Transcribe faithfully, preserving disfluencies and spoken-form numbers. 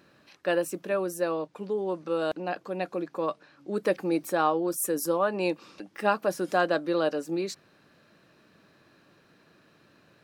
kada si preuzeo klub nakon nekoliko utakmica u sezoni, kakva su tada bila razmišljanja?